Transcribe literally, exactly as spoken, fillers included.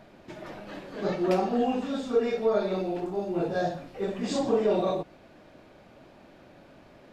Kurang muncul sudah kurang yang umur umur teh. Episode ini orang